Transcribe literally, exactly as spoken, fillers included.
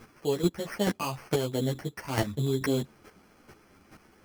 forty percent off for a limited time. Really good.